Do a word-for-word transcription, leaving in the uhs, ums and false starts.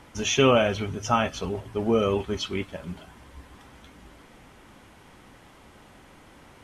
The show airs with the title "The World This Weekend".